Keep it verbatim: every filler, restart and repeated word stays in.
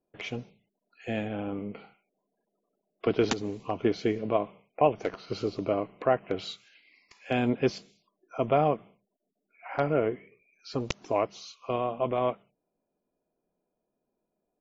direction. And but this isn't obviously about politics. This is about practice, and it's about how to some thoughts uh, about